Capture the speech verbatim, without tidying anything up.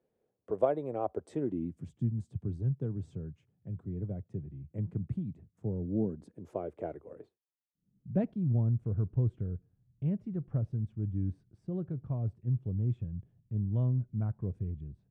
providing an opportunity for students to present their research and creative activity and compete for awards in five categories. Becky won for her poster, Antidepressants Reduce Silica-Caused Inflammation in Lung Macrophages.